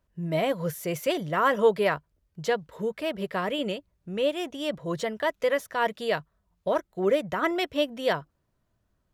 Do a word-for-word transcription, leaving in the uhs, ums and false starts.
मैं गुस्से से लाल हो गया जब भूखे भिखारी ने मेरे दिए भोजन का तिरस्कार किया और कूड़ेदान में फेंक दिया।